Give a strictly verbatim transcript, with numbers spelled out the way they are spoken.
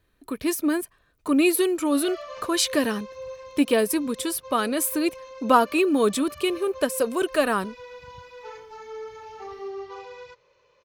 کٹھس منٛز کُنُے زوٚن روزُن خۄش کران تکیاز بہٕ چھس پانس سۭتۍ باقٕے موجودٕ کین ہنٛد تصور کران۔